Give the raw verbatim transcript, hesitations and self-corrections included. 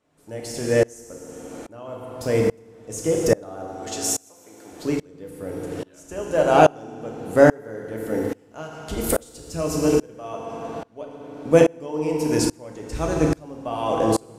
next to this, but now I've played Escape Dead Island, which is something completely different. Still Dead Island, but very, very different. Uh, can you first tell us a little bit about what, when going into this project, how did it come about, and sort of